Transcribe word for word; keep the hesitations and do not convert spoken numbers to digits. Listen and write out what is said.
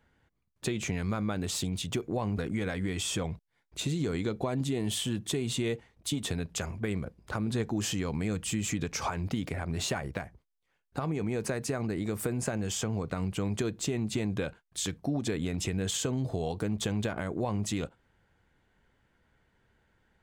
这一群人慢慢的兴起，就旺得越来越凶。其实有一个关键是这些继承的长辈们，他们这些故事有没有继续的传递给他们的下一代，他们有没有在这样的一个分散的生活当中，就渐渐的只顾着眼前的生活跟征战，而忘记了